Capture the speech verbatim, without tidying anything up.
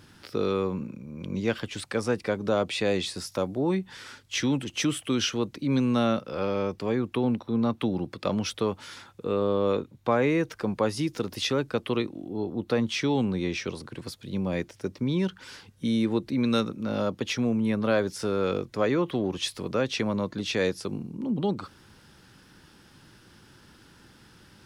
я хочу сказать, когда общаешься с тобой, чувствуешь вот именно э, твою тонкую натуру, потому что э, поэт, композитор — это человек, который утонченно, я еще раз говорю, воспринимает этот мир. И вот именно э, почему мне нравится твое творчество, да, чем оно отличается, ну, много